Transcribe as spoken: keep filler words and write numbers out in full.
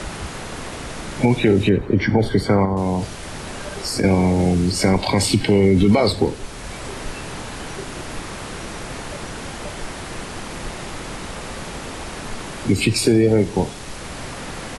Ok, ok. Et tu penses que c'est un, c'est un, c'est un principe de base, quoi. De fixer les règles, quoi.